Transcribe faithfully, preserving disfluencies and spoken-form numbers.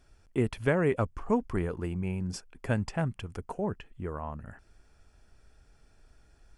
It very appropriately means contempt of the court, Your Honor.